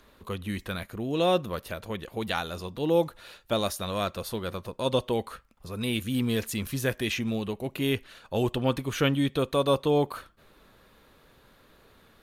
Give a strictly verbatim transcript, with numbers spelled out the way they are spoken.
gyűjtenek rólad, vagy hát hogy, hogy áll ez a dolog, felhasználó által szolgáltatott adatok, az a név, e-mail cím, fizetési módok, oké, okay, automatikusan gyűjtött adatok,